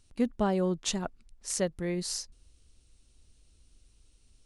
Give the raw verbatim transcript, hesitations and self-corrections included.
"Goodbye, old chap," said Bruce.